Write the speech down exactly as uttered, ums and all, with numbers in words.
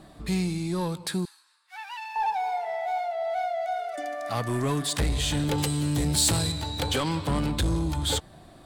P O two. Abu Road Station in sight. Jump on two.